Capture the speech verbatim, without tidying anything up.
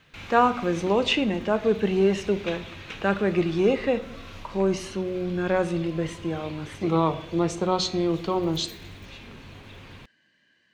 takve zločine, takve prijestupe, takve grijehe koji su na razini bestijalnosti. Da, najstrašnije je u tome što